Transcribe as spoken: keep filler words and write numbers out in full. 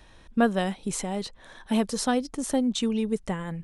"Mother," he said, "I have decided to send Julie with Dan.